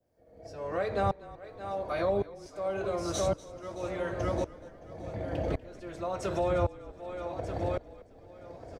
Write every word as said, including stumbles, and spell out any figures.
So right now, right now, I always started on a start dribble here, dribble, because there's lots of oil, oil, lots of oil.